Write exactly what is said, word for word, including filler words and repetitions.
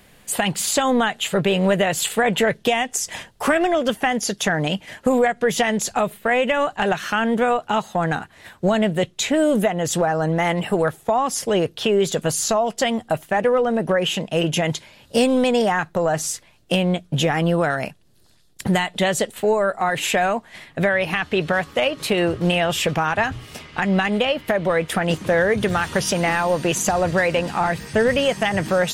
Thanks so much for being with us. Frederick Getz, criminal defense attorney who represents Alfredo Alejandro Arjona, one of the two Venezuelan men who were falsely accused of assaulting a federal immigration agent in Minneapolis in January. That does it for our show. A very happy birthday to Neil Shibata. On Monday, February twenty-third, Democracy Now! Will be celebrating our thirtieth anniversary